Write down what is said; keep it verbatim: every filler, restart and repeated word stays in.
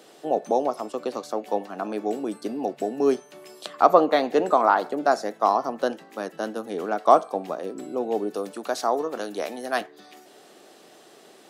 một bốn và thông số kỹ thuật sau cùng là năm mươi bốn mười chín một bốn mươi. Ở phần càng kính còn lại chúng ta sẽ có thông tin về tên thương hiệu Lacoste cùng với logo biểu tượng chú cá sấu rất là đơn giản như thế này.